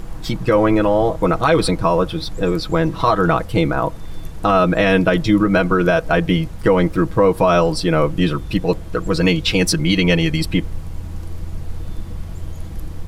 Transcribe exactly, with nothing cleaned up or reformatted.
keep going and all. When I was in college, it was, it was when Hot or Not came out. Um, and I do remember that I'd be going through profiles, you know, these are people, there wasn't any chance of meeting any of these people.